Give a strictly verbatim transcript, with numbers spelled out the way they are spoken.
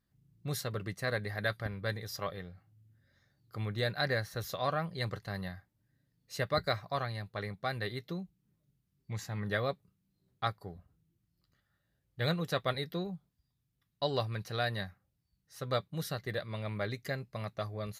Musa berbicara di hadapan Bani Israel. Kemudian ada seseorang yang bertanya, "Siapakah orang yang paling pandai itu?" Musa menjawab, "Aku." Dengan ucapan itu, Allah mencelanya, sebab Musa tidak mengembalikan pengetahuan